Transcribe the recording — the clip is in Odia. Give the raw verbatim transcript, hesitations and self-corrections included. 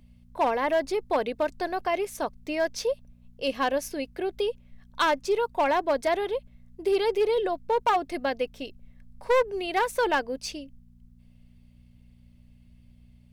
କଳାର ଯେ ପରିବର୍ତ୍ତନକାରୀ ଶକ୍ତି ଅଛି, ଏହାର ସ୍ୱୀକୃତି ଆଜିର କଳା ବଜାରରେ ଧୀରେ ଧୀରେ ଲୋପ ପାଉଥିବା ଦେଖି ଖୁବ୍ ନିରାଶ ଲାଗୁଛି।